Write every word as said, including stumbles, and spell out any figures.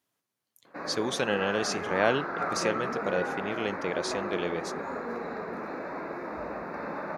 Se usa en análisis real, especialmente para definir la integración de Lebesgue.